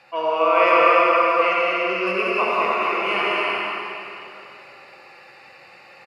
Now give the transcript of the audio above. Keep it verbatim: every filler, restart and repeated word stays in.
โอ้ยเอ็นดูนี่บอกใครเนี่ย